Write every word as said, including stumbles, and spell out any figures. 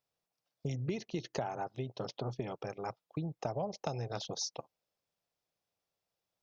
Il Birkirkara ha vinto il trofeo per la quinta volta nella sua storia.